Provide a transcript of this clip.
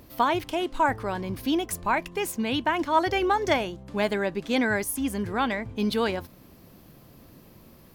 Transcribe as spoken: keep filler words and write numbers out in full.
five K park run in Phoenix Park this May Bank Holiday Monday. Whether a beginner or seasoned runner, enjoy a